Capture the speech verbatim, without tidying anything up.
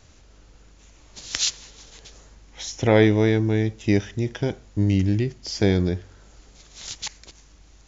встраиваемая техника милли цены